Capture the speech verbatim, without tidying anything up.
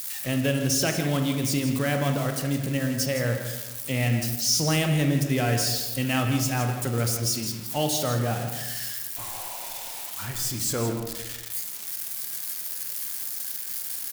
And then in the second one, you can see him grab onto Artemi Panarin's hair and slam him into the ice, and now he's out for the rest of the season. All-star guy. I see. So